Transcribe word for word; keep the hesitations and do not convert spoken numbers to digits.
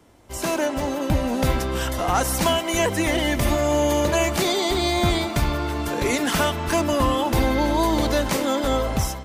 اصلا یه دیوونگی این حق ما بوده هست.